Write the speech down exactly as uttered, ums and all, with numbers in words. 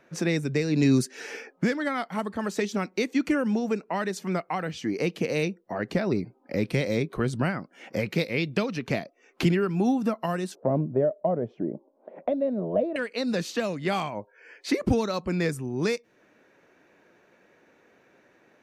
Today is the daily news. Then we're going to have a conversation on if you can remove an artist from the artistry, a k a. R. Kelly, a k a. Chris Brown, a k a. Doja Cat. Can you remove the artist from their artistry? And then later in the show, y'all, she pulled up in this lit